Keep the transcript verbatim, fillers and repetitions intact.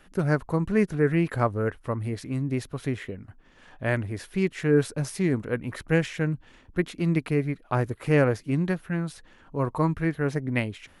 to have completely recovered from his indisposition, and his features assumed an expression which indicated either careless indifference or complete resignation.